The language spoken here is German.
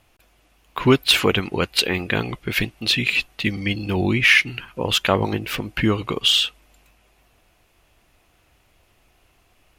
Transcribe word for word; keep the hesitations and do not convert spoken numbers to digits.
Kurz vor dem Ortseingang befinden sich die minoischen Ausgrabungen von Pyrgos.